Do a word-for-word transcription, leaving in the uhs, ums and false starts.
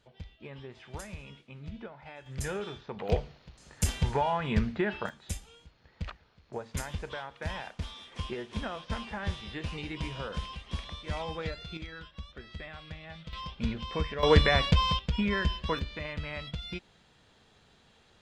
in this range, and you don't have noticeable volume difference. What's nice about that is, you know, sometimes you just need to be heard. You get all the way up here for the sound man, and you push it all the way back here for the sound man.